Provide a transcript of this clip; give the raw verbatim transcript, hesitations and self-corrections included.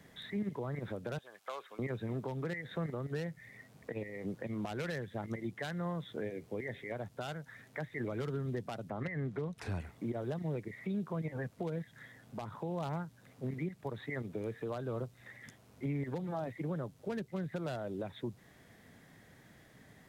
cinco años atrás en Estados Unidos en un congreso en donde eh, en valores americanos eh, podía llegar a estar casi el valor de un departamento. Claro. Y hablamos de que cinco años después bajó a un diez por ciento de ese valor. Y vos me vas a decir, bueno, ¿cuáles pueden ser la, las